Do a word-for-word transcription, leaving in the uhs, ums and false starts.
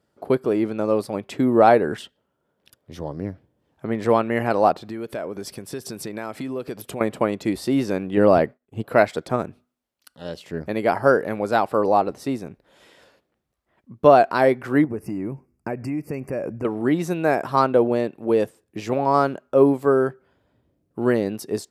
quickly, even though there was only two riders. Joan Mir. I mean, Joan Mir had a lot to do with that, with his consistency. Now, if you look at the twenty twenty-two season, you're like, he crashed a ton. That's true. And he got hurt and was out for a lot of the season. But I agree with you. I do think that the reason that Honda went with Joan over Rins is